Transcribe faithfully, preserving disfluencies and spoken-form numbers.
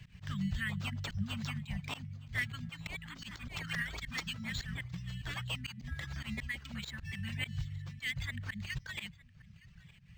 Cộng hòa Dân chủ Nhân dân Triều Tiên tại vòng chung kết u mười chín châu Á năm hai không một sáu tối ngày mười bốn tháng mười năm hai không một sáu tại Bahrain trở thành khoảnh khắc có lẽ